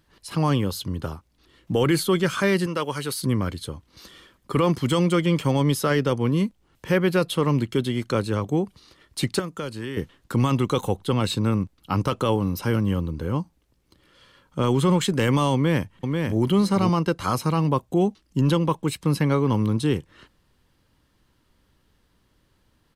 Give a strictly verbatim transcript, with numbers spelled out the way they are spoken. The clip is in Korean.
상황이었습니다. 머릿속이 하얘진다고 하셨으니 말이죠. 그런 부정적인 경험이 쌓이다 보니 패배자처럼 느껴지기까지 하고 직장까지 그만둘까 걱정하시는 안타까운 사연이었는데요. 우선 혹시 내 마음에 모든 사람한테 다 사랑받고 인정받고 싶은 생각은 없는지